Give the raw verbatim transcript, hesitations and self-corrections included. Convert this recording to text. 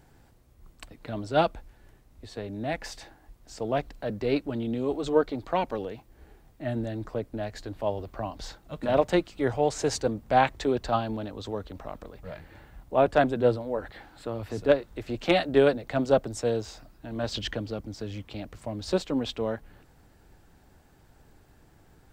It comes up, you say next, select a date when you knew it was working properly, and then click next and follow the prompts. Okay. That'll take your whole system back to a time when it was working properly. Right. A lot of times it doesn't work. So if, it so. do, if you can't do it and it comes up and says, a message comes up and says you can't perform a system restore,